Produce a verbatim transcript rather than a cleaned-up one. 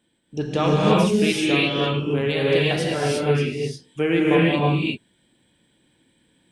The downhill street downhill variant as is very bumpy.